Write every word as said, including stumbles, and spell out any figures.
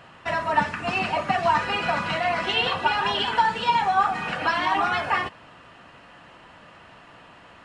Pero por aquí, este guapito quiere decir, mi amiguito Diego va a dar un mensaje.